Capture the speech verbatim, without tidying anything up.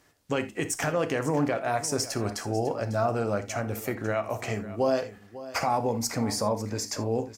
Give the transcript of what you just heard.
like, it's kind of like everyone got access to a tool, and now they're like trying to figure out, okay, what problems can we solve with this tool?